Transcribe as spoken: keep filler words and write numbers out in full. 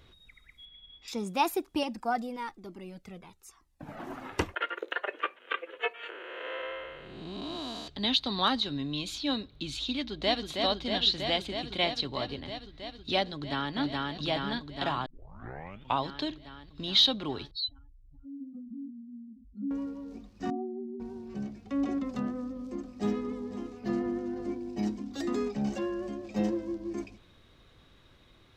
šezdeset pet godina, dobro jutro, deca. Nešto mlađom emisijom iz hiljadu devetsto šezdeset treće. godine. Jednog dana, dan, jedna rad. Autor Miša Brujić.